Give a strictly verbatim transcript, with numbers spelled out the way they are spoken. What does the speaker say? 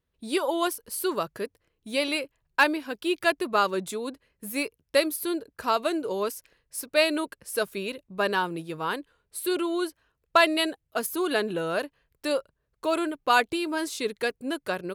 یہِ اوس سُہ وقت ییٚلہِ امہِ حٔقیٖقتہٕ باوجوٗد زِ تٔمۍ سُنٛد خاوند اوس سپینُک سفیر بناونہٕ یِوان، سُہ روٗز پننٮ۪ن اصوٗلن لٲر تہٕ کوٚرُن پارٹی منٛز شرکت نہٕ کرنُک فٲصلہٕ۔